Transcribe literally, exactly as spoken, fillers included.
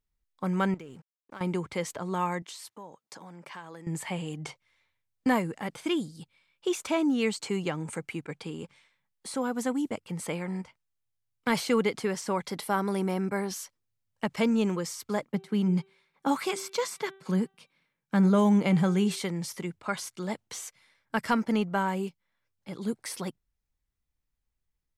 On Monday, I noticed a large spot on Callan's head. Now, at three, he's ten years too young for puberty, so I was a wee bit concerned. I showed it to assorted family members. Opinion was split between, oh, it's just a fluke, and long inhalations through pursed lips, accompanied by, it looks like